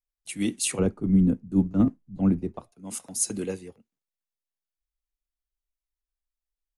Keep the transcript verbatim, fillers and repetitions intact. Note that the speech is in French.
Situé sur la commune d'Aubin, dans le département français de l'Aveyron.